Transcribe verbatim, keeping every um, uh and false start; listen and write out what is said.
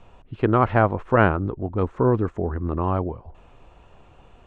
He cannot have a friend that will go further for him than I will.